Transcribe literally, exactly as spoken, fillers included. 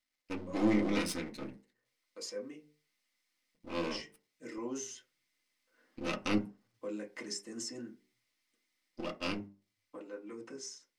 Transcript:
طب قول قول أسامي طيب. اسامي. اه. ماشي. الروز، لأ. ولا كريستنسن، لأ. ولا اللوتس؟